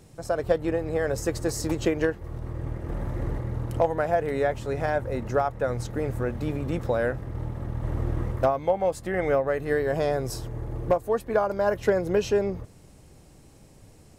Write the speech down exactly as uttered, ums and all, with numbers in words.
Static head unit in here and a six disc C D changer. Over my head here you actually have a drop down screen for a D V D player. Uh, Momo steering wheel right here at your hands. But four speed automatic transmission.